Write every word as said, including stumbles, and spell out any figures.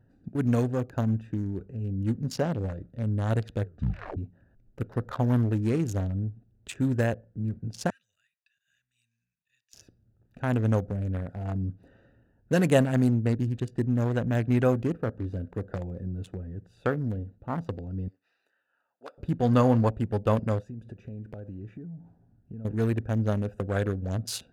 Would Nova come to a mutant satellite and not expect to be the Krakoan liaison to that mutant satellite? It's kind of a no-brainer. Um, then again, I mean, maybe he just didn't know that Magneto did represent Krakoa in this way. It's certainly possible. I mean, what people know and what people don't know seems to change by the issue. You know, it really depends on if the writer wants